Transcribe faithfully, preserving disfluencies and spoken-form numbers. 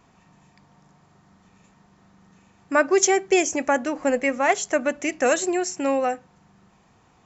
могучая песню по духу напевать чтобы ты тоже не уснула